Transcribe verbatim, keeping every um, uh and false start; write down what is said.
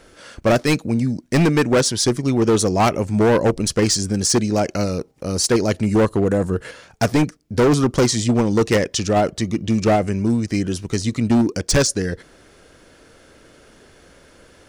But I think when you in the Midwest specifically, where there's a lot of more open spaces than a city like uh, a state like New York or whatever, I think those are the places you want to look at to drive to do drive-in movie theaters, because you can do a test there.